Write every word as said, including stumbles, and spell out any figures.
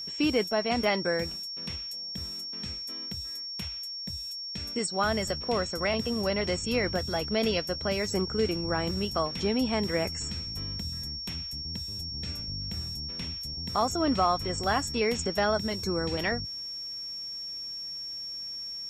defeated by Vandenberg. Zwan is of course a ranking winner this year, but like many of the players including Ryan Meikle, Jimi Hendrix, also involved is last year's development tour winner.